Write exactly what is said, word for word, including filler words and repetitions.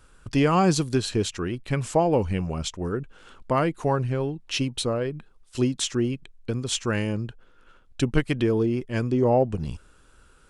The eyes of this history can follow him westward by Cornhill, Cheapside, Fleet Street, and the Strand, to Piccadilly and the Albany.